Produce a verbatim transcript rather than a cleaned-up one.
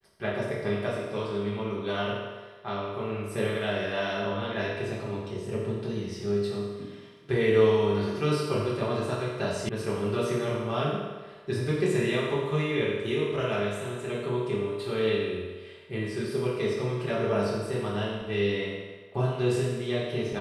placas tectónicas y todos en un mismo lugar, aún con cero gravedad, o una gravedad que sea como que cero punto dieciocho. Pero nosotros, por ejemplo, tenemos esa afectación, nuestro mundo así normal. Yo siento que sería un poco divertido, pero a la vez también será como que mucho el, el susto, porque es como que la preparación semanal de cuándo es el día que se